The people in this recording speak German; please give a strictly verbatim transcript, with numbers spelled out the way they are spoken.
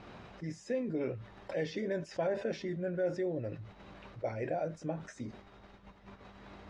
Die Single erschien in zwei verschiedenen Versionen, beide als Maxi.